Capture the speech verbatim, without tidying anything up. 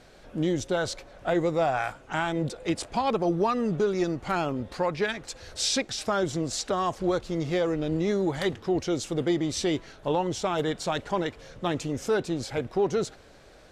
news desk over there, and it's part of a one billion pound project, six thousand staff working here in a new headquarters for the B B C alongside its iconic nineteen thirties headquarters.